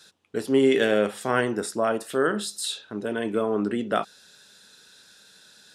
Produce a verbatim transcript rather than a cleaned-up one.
Let me uh, find the slide first, and then I go and read that.